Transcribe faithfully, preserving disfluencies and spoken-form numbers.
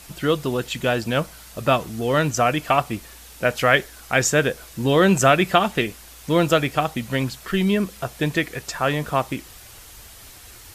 I'm thrilled to let you guys know about Lorenzotti Coffee. That's right, I said it, Lorenzotti Coffee. Lorenzotti Coffee brings premium, authentic Italian coffee